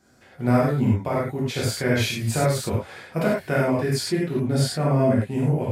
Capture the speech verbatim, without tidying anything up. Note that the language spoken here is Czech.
v Národním parku České Švýcarsko. A tak tematicky tu dneska máme knihu od